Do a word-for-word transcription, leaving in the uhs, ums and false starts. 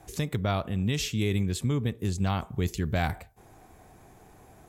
think about initiating this movement is not with your back.